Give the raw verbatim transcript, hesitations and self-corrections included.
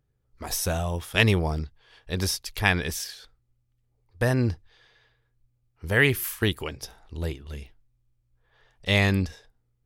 myself, anyone. It just kind of, it's been very frequent lately. And